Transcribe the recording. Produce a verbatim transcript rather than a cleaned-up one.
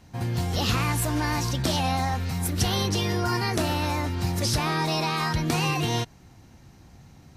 You have so much to give, some change you wanna live, so shout it out and let it